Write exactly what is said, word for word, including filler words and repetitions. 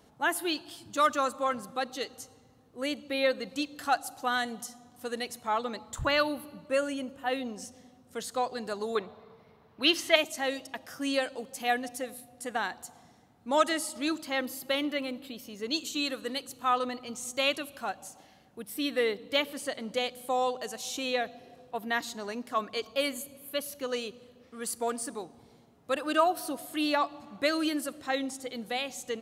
Last week, George Osborne's budget laid bare the deep cuts planned for the next Parliament, twelve billion pounds for Scotland alone. We've set out a clear alternative to that. Modest, real-term spending increases in each year of the next Parliament instead of cuts would see the deficit and debt fall as a share of national income. It is fiscally responsible, but it would also free up billions of pounds to invest in